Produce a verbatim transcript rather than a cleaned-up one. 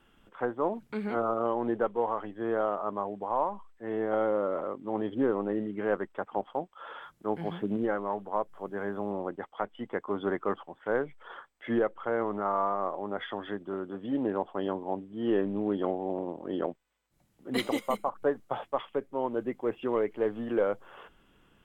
treize ans. Mmh. Euh, on est d'abord arrivé à, à Maroubra et euh, on est venu, on a immigré avec quatre enfants. Donc mmh. on s'est mis à Maroubra pour des raisons, on va dire, pratiques à cause de l'école française. Puis après, on a on a changé de, de vie, mes enfants ayant grandi et nous ayant ayant n'étant pas parfait, pas parfaitement en adéquation avec la ville.